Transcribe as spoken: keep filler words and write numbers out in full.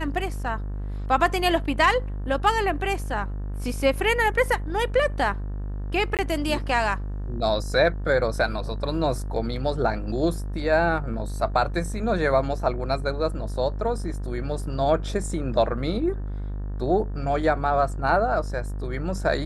la empresa. Papá tenía el hospital, lo paga la empresa. Si se frena la empresa, no hay plata. ¿Qué pretendías que haga? No sé, pero o sea, nosotros nos comimos la angustia, nos, aparte sí nos llevamos algunas deudas nosotros y estuvimos noches sin dormir. Tú no llamabas nada, o sea, estuvimos ahí